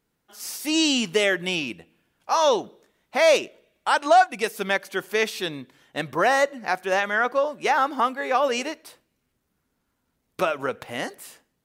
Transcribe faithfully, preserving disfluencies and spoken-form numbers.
see their need. Oh, hey, I'd love to get some extra fish and, and bread after that miracle. Yeah, I'm hungry. I'll eat it. But repent?